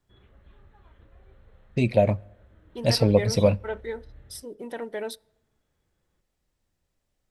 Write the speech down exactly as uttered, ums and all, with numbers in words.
Sí, claro, eso es lo Interrumpieron sus principal. propios, sí, interrumpieron